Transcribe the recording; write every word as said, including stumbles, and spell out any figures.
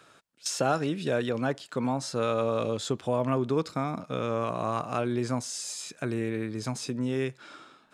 Ça arrive, il y a il y en a qui commencent, heu, ce programme-là ou d'autres, hein, heu, à à les ense à les les enseigner